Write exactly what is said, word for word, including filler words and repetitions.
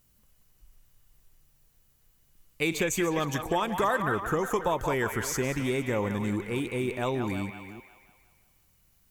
H S U alum Jaquan Gardner, pro football player for San Diego in the new A A L League.